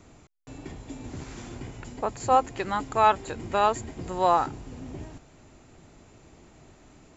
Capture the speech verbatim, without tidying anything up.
подсадки на карте даст два